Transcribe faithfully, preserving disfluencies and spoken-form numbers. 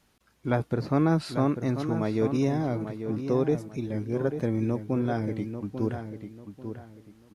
Las personas son en su mayoría agricultores y la guerra terminó con la agricultura.